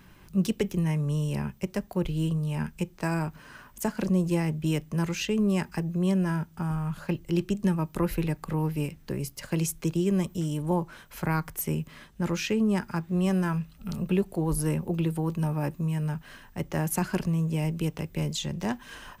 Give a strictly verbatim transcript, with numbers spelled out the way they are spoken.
гиподинамия, это курение, это сахарный диабет, нарушение обмена а, липидного профиля крови, то есть холестерина и его фракций, нарушение обмена глюкозы, углеводного обмена, это сахарный диабет, опять же, да,